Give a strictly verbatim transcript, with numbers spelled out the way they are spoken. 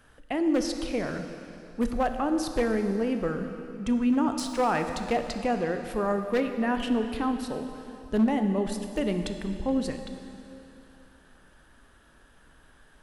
Endless care, with what unsparing labor do we not strive to get together for our great national council the men most fitting to compose it?